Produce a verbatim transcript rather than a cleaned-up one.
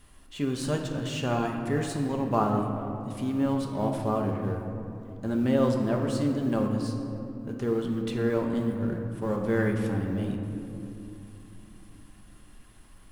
She was such a shy, fearsome little body, the females all flouted her, and the males never seemed to notice that there was material in her for a very fine mate.